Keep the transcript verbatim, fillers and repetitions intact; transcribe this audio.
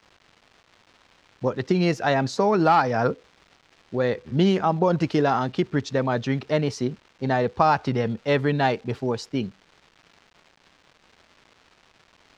But the thing is, I am so loyal where me and Bounty Killer and Kiprich them a drink Hennessy in the party them every night before Sting.